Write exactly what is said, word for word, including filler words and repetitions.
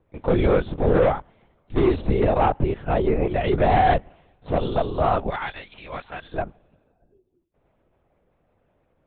كل أسبوع في سيرة خير العباد صلى الله عليه وسلم.